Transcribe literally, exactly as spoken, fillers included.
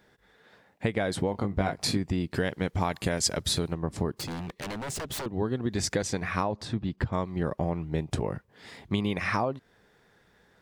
Hey guys, welcome back to the Grant Mitt Podcast, episode number fourteen. And in this episode, we're going to be discussing how to become your own mentor, meaning how